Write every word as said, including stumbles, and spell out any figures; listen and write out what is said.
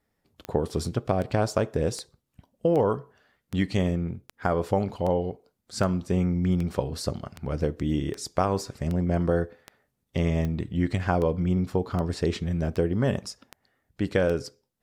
of course, listen to podcasts like this, or you can have a phone call, something meaningful with someone, whether it be a spouse, a family member, and you can have a meaningful conversation in that thirty minutes. Because